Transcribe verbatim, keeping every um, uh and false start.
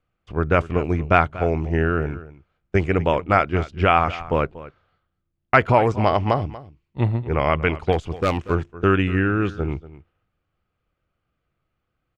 So we're definitely back home here and thinking about not just Josh, but I call his mom mom. Mm-hmm. You know, I've been close with them for thirty years, and